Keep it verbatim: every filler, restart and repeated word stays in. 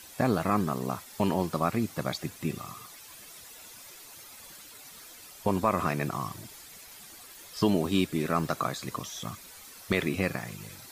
Tällä rannalla on oltava riittävästi tilaa. On varhainen aamu. Sumu hiipii rantakaislikossa. Meri heräilee.